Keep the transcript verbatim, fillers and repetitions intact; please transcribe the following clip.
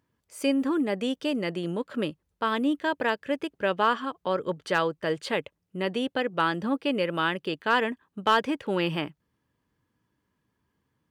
सिंधु नदी के नदीमुख में पानी का प्राकृतिक प्रवाह और उपजाऊ तलछट नदी पर बांधों के निर्माण के कारण बाधित हुए हैं।